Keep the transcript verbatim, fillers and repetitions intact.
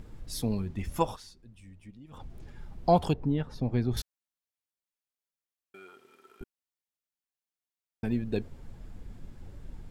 sont des forces du, du livre. Entretenir son réseau social. Un livre